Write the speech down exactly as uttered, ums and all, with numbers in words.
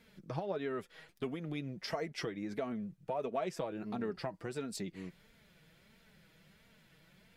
the whole idea of the win-win trade treaty is going by the wayside in, mm. under a Trump presidency. Mm.